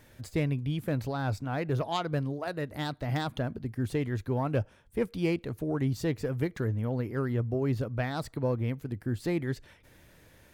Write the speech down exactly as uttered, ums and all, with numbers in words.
Outstanding defense last night as Audubon led it at the halftime, but the Crusaders go on to fifty-eight to forty-six victory in the only area boys basketball game for the Crusaders.